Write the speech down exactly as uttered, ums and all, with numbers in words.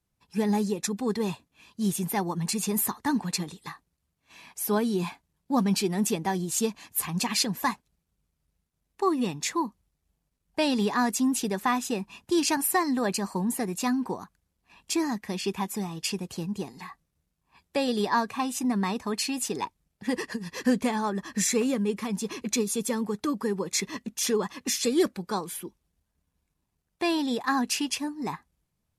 原来野猪部队已经在我们之前扫荡过这里了，所以我们只能捡到一些残渣剩饭。不远处，贝里奥惊奇地发现地上散落着红色的浆果，这可是他最爱吃的甜点了。贝里奥开心地埋头吃起来。太好了，谁也没看见，这些浆果都归我吃，吃完谁也不告诉。贝里奥吃撑了，